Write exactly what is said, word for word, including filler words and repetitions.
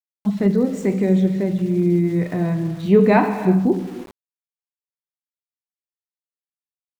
J'en fais d'autres, c'est que je fais du, euh, du yoga beaucoup.